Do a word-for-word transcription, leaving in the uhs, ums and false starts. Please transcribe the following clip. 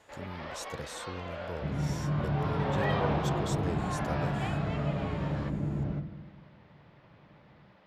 stresu nebo nepohodě nebo úzkostných stavech.